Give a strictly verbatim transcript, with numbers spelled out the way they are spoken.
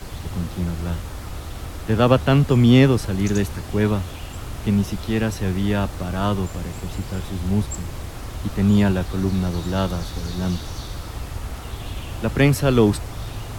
continuó. Le daba tanto miedo salir de esta cueva que ni siquiera se había parado para ejercitar sus músculos y tenía la columna doblada hacia adelante. La prensa lo